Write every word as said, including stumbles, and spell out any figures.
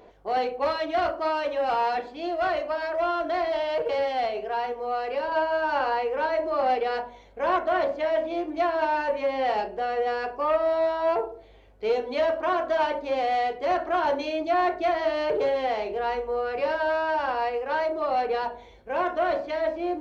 Oi coño, coño, si vai varone, играй моря, играй моря, радуйся, земля, век до веков. Ты мне продайте, ты променяйте, играй моря, играй моря, радуйся, земля.